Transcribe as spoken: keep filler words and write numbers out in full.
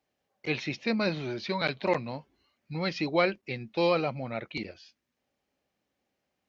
El sistema de sucesión al trono no es igual en todas las monarquías.